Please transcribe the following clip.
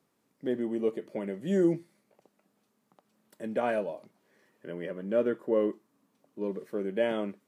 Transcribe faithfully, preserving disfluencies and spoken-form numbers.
maybe we look at point of view and dialogue. And then we have another quote a little bit further down.